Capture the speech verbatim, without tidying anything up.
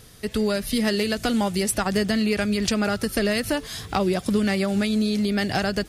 فيها الليلة الماضية استعدادا لرمي الجمرات الثلاث أو يقضون يومين لمن أراد